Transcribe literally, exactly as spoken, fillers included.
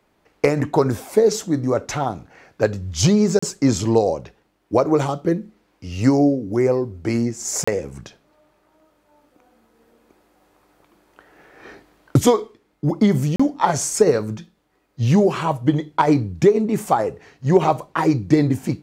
and confess with your tongue that Jesus is Lord, what will happen? You will be saved. So if you are saved, you have been identified. You have identification